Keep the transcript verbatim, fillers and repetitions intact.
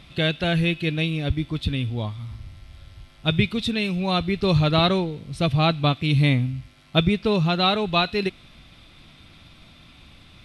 कहता है कि नहीं, अभी कुछ नहीं हुआ, अभी कुछ नहीं हुआ, अभी तो हज़ारों सफ़हात बाकी हैं, अभी तो हज़ारों बातें